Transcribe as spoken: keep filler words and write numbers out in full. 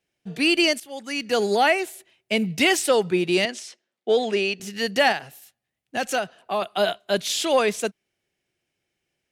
Obedience will lead to life, and disobedience will lead to death. That's a, a, a choice that